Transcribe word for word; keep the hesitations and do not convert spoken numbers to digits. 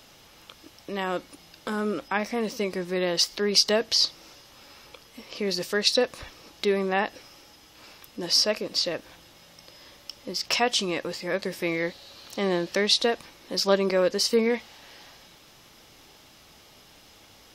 Now, um, I kind of think of it as three steps. Here's the first step, doing that. And the second step is catching it with your other finger. And then the third step is letting go with this finger.